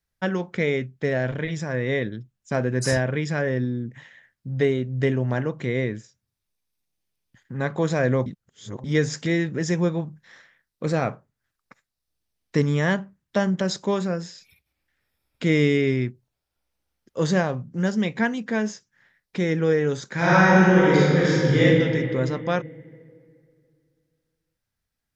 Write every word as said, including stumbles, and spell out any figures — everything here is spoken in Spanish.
malo que te da risa de él. O sea, te, te da risa del, de, de lo malo que es. Una cosa de loco. Y es que ese juego, o sea, tenía tantas cosas que, o sea, unas mecánicas que lo de los carros, persiguiéndote y toda esa parte.